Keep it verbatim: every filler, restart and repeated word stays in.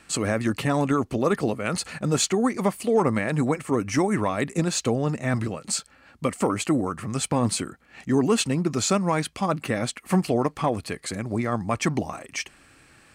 So have your calendar of political events and the story of a Florida man who went for a joyride in a stolen ambulance. But first, a word from the sponsor. You're listening to the Sunrise Podcast from Florida Politics, and we are much obliged.